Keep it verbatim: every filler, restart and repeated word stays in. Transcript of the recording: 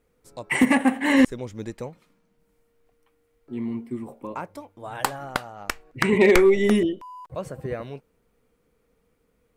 Hop. C'est bon, je me détends. Il monte toujours pas. Attends, voilà. Oui. Oh, ça fait un monte.